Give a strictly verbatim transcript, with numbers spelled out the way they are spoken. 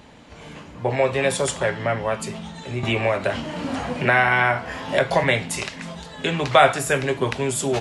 But more than subscribe, remember what any day more than na a comment. You know, but it's something you can